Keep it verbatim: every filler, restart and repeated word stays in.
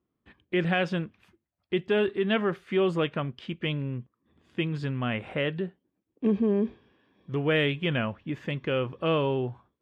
it hasn't, it does, it never feels like I'm keeping things in my head. Mm-hmm. The way, you know, you think of, oh,